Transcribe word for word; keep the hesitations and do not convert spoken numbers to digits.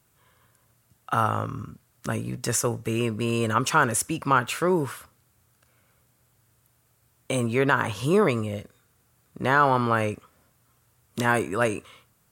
um, like you disobeyed me and I'm trying to speak my truth and you're not hearing it. Now I'm like, now like